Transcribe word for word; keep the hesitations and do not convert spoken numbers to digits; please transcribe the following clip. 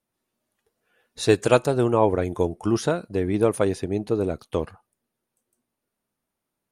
Se trata de una obra inconclusa debido al fallecimiento del actor.